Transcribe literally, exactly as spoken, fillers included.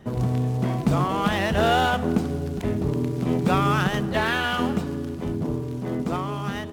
Going up, going down, going